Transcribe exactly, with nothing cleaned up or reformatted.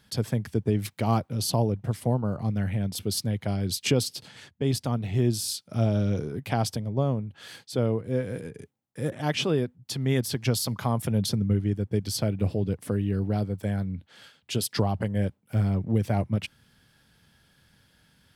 to think that they've got a solid performer on their hands with Snake Eyes just based on his uh, casting alone. So uh, it, actually, it, to me, it suggests some confidence in the movie that they decided to hold it for a year rather than just dropping it uh, without much.